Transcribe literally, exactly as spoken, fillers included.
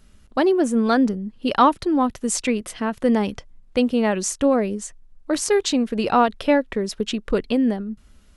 When he was in London, he often walked the streets half the night, thinking out his stories, or searching for the odd characters which he put in them.